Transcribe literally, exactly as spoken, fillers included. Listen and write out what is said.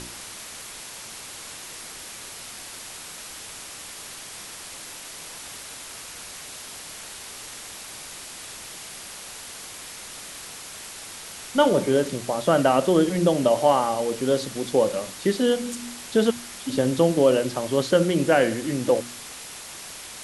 那我觉得挺划算的啊。作为运动的话，我觉得是不错的。其实就是以前中国人常说"生命在于运动"，